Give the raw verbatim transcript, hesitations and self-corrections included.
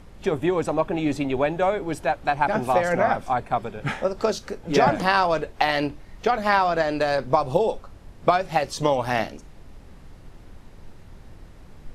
Your viewers, I'm not going to use innuendo. It was that that happened no, last fair night. Enough. I covered it. Well, because John yeah. Howard and John Howard and uh, Bob Hawke both had small hands.